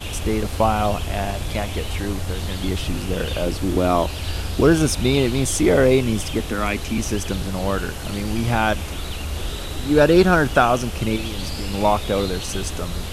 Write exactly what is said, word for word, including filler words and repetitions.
data file and can't get through. There's going to be issues there as well. What does this mean? It means C R A needs to get their I T systems in order. I mean, we had you had eight hundred thousand Canadians being locked out of their system